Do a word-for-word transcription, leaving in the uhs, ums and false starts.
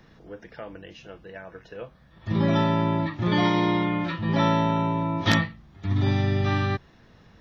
with the combination of the outer two.